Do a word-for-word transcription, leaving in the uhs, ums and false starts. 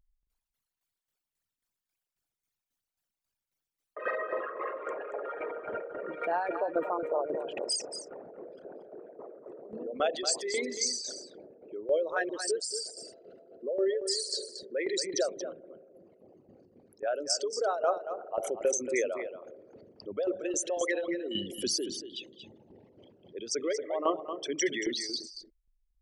Där kommer fanfaren förstås. Your Majesties, Your Royal Highnesses, Laureates, Ladies and Gentlemen. Det är en stor ära att få presentera Nobelpristagaren i fysik. It is a great honor to introduce